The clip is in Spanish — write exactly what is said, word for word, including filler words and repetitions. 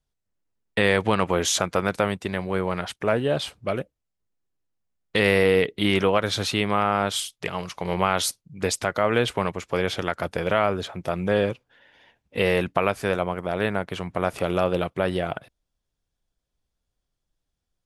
Eh, bueno, pues Santander también tiene muy buenas playas, ¿vale? Eh, y lugares así más, digamos, como más destacables, bueno, pues podría ser la Catedral de Santander, el Palacio de la Magdalena, que es un palacio al lado de la playa.